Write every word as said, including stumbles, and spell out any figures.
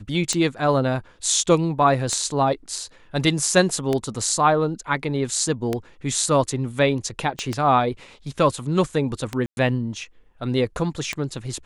The beauty of Eleanor, stung by her slights, and insensible to the silent agony of Sybil, who sought in vain to catch his eye, he thought of nothing but of revenge, and the accomplishment of his